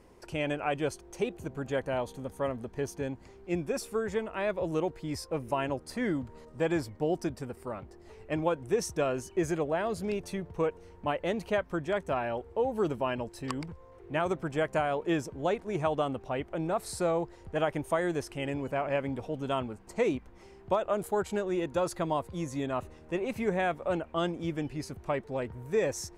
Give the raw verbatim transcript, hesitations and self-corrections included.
cannon, I just taped the projectiles to the front of the piston. In this version, I have a little piece of vinyl tube that is bolted to the front. And what this does is it allows me to put my end cap projectile over the vinyl tube. Now the projectile is lightly held on the pipe, enough so that I can fire this cannon without having to hold it on with tape. But unfortunately, it does come off easy enough that if you have an uneven piece of pipe like this,